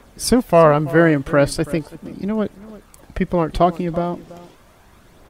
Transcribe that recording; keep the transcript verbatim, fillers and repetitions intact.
So far, I'm very impressed. I think, you know what people aren't talking about?